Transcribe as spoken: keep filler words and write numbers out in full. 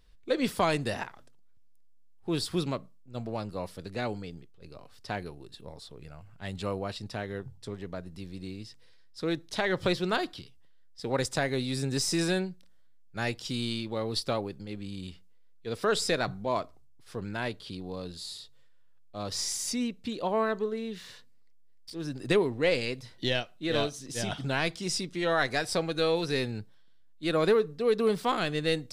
Let me find out. Who's who's my number one golfer? The guy who made me play golf. Tiger Woods also, you know. I enjoy watching Tiger. Told you about the D V Ds. So Tiger plays with Nike. So what is Tiger using this season? Nike, well, we'll start with maybe, yeah, the first set I bought from Nike was uh, C P R, I believe. It was, they were red. Yeah. You know, yeah, C- yeah. Nike, C P R. I got some of those, and, you know, they were they were doing fine. And then